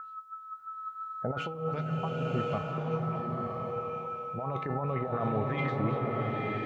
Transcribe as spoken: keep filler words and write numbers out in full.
Ένας όρος δεν είναι πάντα που υπάρχει. Μόνο και μόνο για να μου δείξει